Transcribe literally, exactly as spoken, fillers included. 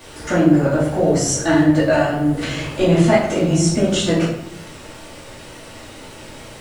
Of course, and um, in effect, in his speech, the